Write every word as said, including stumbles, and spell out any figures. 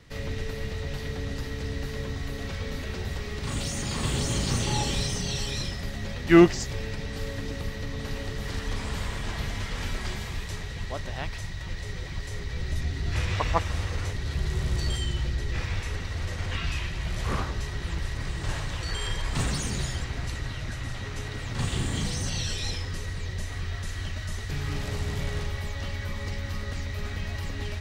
Yukes. What the heck?